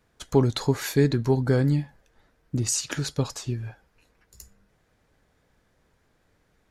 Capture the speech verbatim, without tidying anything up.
Pour le Trophée de Bourgogne des cyclo-sportives.